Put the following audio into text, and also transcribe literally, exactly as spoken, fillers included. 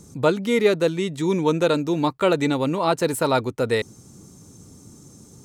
ಬಲ್ಗೇರಿಯಾದಲ್ಲಿ June ಒಂದರಂದು ಮಕ್ಕಳ ದಿನವನ್ನು ಆಚರಿಸಲಾಗುತ್ತದೆ.